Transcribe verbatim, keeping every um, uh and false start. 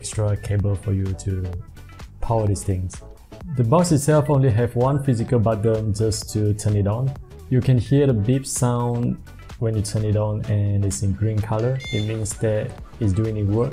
extra cable for you to power these things. The box itself only have one physical button just to turn it on. You can hear the beep sound when you turn it on and it's in green color. It means that it's doing its work.